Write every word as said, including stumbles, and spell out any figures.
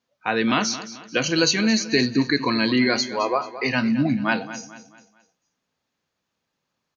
Además, las relaciones del duque con la Liga Suaba eran muy malas.